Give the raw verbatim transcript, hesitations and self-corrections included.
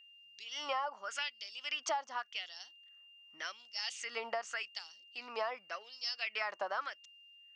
ಬಿಲ್ನ್ಯಾಗ ಹೊಸ delivery charge ಹಾಕ್ಯಾರ. ನಮ್ ಗ್ಯಾಸ್ ಸಿಲಿಂಡರ್ ಸಹಿತ ಇನ್ ಮ್ಯಾಲ್ ಡೌಲ್ನ್ಯಾಗ ಅಡ್ಯಾಡ್ತದ. ಮತ್